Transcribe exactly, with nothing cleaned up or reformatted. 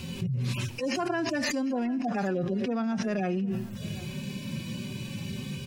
Esa transacción de venta para el hotel que van a hacer ahí